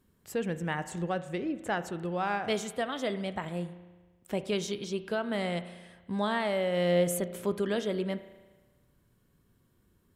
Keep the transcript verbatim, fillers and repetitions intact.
Ça, je me dis, mais as-tu le droit de vivre? T'sais, as-tu le droit... Ben justement, je le mets pareil. Fait que j'ai, j'ai comme... Euh, moi, euh, cette photo-là, je l'ai même...